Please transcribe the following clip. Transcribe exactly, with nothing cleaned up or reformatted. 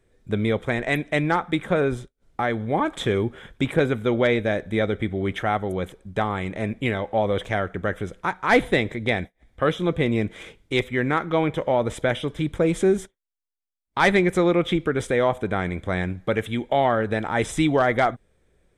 the meal plan, and and not because I want to, because of the way that the other people we travel with dine, and you know, all those character breakfasts. I, I think, again, personal opinion, if you're not going to all the specialty places, I think it's a little cheaper to stay off the dining plan. But if you are, then I see where I got